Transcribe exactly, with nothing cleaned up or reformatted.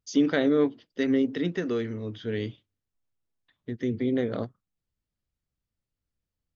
cinco quilômetros eu terminei em trinta e dois minutos por aí. Que tempinho legal.